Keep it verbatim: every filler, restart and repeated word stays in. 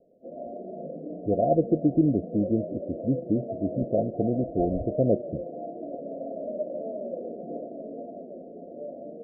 Gerade zu Beginn des Studiums ist es wichtig, sich mit seinen Kommilitonen zu vernetzen.